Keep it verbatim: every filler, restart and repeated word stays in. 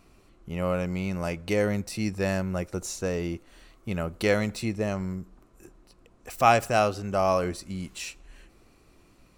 You know what I mean? Like, guarantee them, like, let's say, you know, guarantee them five thousand dollars each